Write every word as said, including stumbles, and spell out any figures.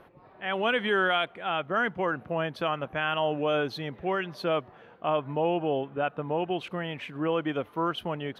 And one of your uh, uh, very important points on the panel was the importance of, of mobile, that the mobile screen should really be the first one you